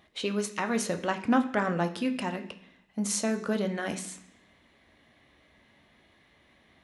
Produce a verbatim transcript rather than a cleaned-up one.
She was ever so black, not brown like you, Kadok, and so good and nice.